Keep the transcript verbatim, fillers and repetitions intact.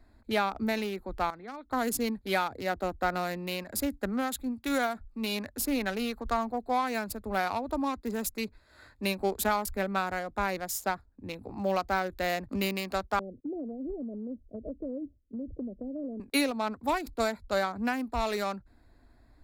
ja me liikutaan jalkaisin ja, ja tota noin, niin sitten myöskin työ, niin siinä liikutaan koko ajan. Se tulee automaattisesti niin kuin se askelmäärä jo päivässä niin kuin mulla täyteen. Niin, niin tota, mä olen huomannut, että okei, nyt kun mä kävelen ilman vaihtoehtoja näin paljon,